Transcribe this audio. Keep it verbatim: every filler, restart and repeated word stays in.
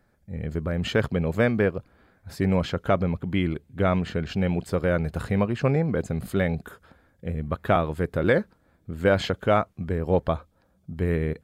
ובהמשך בנובמבר עשינו השקה במקביל גם של שני מוצרי הנתחים הראשונים, בעצם פלנק, בקר וטלה, והשקה באירופה